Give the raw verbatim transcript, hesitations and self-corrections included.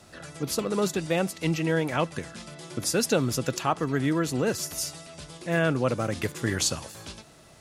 with some of the most advanced engineering out there, with systems at the top of reviewers' lists. And what about a gift for yourself?